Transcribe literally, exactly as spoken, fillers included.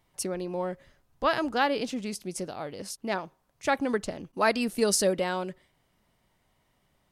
to anymore, but I'm glad it introduced me to the artist. Now, track number ten, Why Do You Feel So Down?